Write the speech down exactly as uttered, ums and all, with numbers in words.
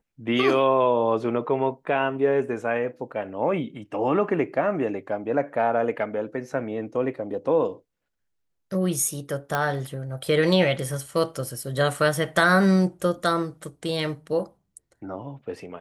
Dios, uno cómo cambia desde esa época, ¿no? Y, y todo lo que le cambia, le cambia la cara, le cambia el pensamiento, le cambia todo. Uy, sí, total, yo no quiero ni ver esas fotos, eso ya fue hace tanto, tanto tiempo. No, pues